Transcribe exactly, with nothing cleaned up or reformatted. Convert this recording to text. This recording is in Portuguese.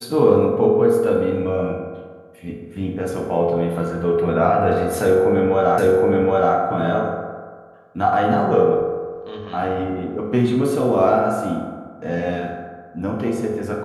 do ano, um pouco antes da minha irmã vi- vir para São Paulo também fazer doutorado, a gente saiu comemorar, saiu comemorar com ela, na- aí na lama. Uhum. Aí eu perdi meu celular, assim, é, não tenho certeza